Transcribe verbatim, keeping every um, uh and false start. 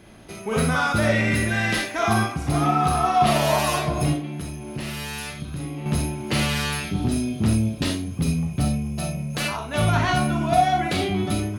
when my baby comes home. I'll never have to worry